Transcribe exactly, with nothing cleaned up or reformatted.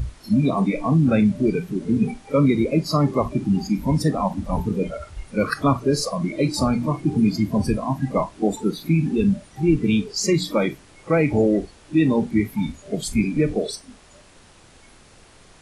nie aan die aanlyn kode voldoen nie, kan jy die Uitsaai-Klagtekommissie van Suid-Afrika verwittig. Rig klagtes aan die Uitsaai-Klagtekommissie van Suid-Afrika, posbus vier een twee drie ses vyf, Craig Hall twee nul twee vier, of stuur e-pos